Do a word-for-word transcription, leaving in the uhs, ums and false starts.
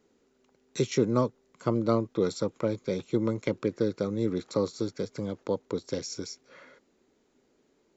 IT should not come down to A surprise that human capital is the only resource that Singapore possesses